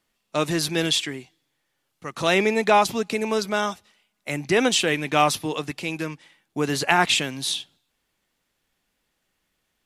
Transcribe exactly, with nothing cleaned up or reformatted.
of his ministry, proclaiming the gospel of the kingdom with his mouth and demonstrating the gospel of the kingdom with his actions.